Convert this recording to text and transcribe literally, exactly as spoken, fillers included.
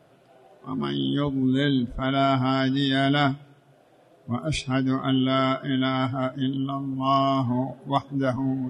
ومن يضلل فلا هادي له، وأشهد أن لا إله إلا الله وحده